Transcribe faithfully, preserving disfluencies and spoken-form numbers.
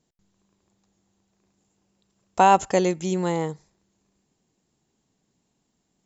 папка любимая